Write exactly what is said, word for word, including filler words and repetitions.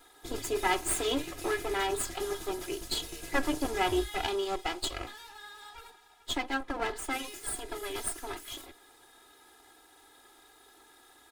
Keeps your bag safe, organized, and within reach, perfect and ready for any adventure. Check out the website to see the latest collection.